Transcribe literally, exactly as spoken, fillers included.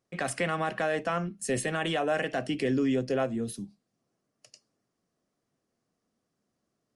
azken hamarkadetan zezenari adarretatik heldu diotela diozu.